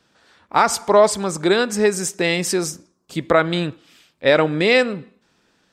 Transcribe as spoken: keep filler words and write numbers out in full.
As próximas grandes resistências, que para mim eram menos,